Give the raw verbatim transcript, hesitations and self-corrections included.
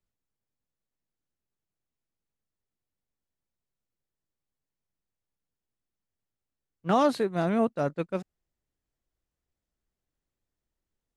No, sí, a mí me gusta harto el café.